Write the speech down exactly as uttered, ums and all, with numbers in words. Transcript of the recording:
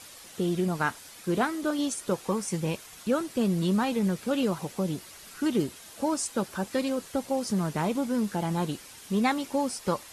ているのがグランドイーストコースで よんてんに マイルの距離を誇り、フルコースとパトリオットコースの大部分からなり、南コースと